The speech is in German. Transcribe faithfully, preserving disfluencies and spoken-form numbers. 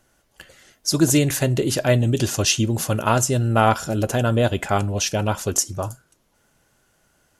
So gesehen fände ich eine Mittelverschiebung von Asien nach Lateinamerika nur schwer nachvollziehbar.